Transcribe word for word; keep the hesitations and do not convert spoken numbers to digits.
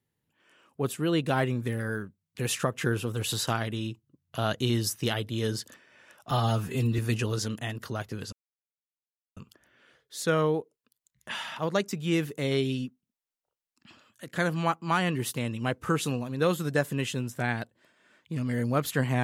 What's really guiding their their structures of their society uh, is the ideas of individualism and collectivism. So I would like to give a, a kind of my, my understanding, my personal – I mean those are the definitions that, you know, Merriam-Webster has.